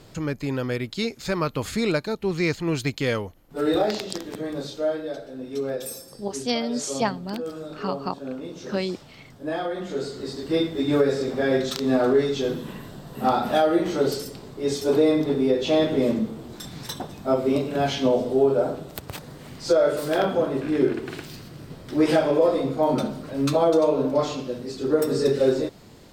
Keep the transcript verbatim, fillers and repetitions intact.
με την Αμερική θεματοφύλακα του διεθνούς δικαίου. 我先想吗？好好，可以。And our interest is to keep the U S engaged in our region. Uh, our interest is for them to be a champion of the international order. So from our point of view, we have a lot in common, and my role in Washington is to represent those interests.